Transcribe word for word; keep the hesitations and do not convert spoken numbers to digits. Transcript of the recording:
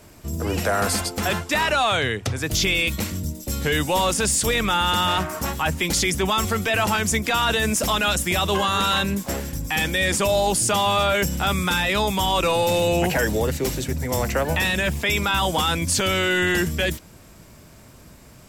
I'm embarrassed. A daddo. There's a chick who was a swimmer. I think she's the one from Better Homes and Gardens. Oh, no, it's the other one. And there's also a male model. I carry water filters with me while I travel. And a female one too. The